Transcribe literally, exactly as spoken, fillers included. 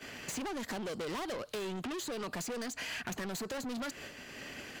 se iba dejando de lado e incluso en ocasiones hasta nosotras mismas